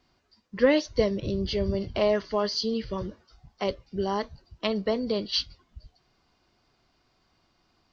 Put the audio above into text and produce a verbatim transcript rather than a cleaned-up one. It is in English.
Dressed them in German Air Force uniform, add blood, and bandaged.